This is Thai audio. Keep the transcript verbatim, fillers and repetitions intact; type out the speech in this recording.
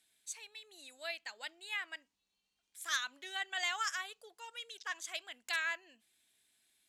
ใช่ไม่มีเว้ยแต่ว่าเนี่ยมันสามเดือนมาแล้วอะไอ้กูก็ไม่มีตังค์ใช้เหมือนกัน